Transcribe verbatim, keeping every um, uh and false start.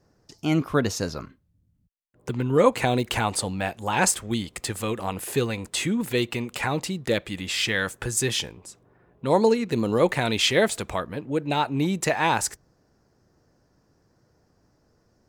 and criticism. The Monroe County Council met last week to vote on filling two vacant county deputy sheriff positions. Normally, the Monroe County Sheriff's Department would not need to ask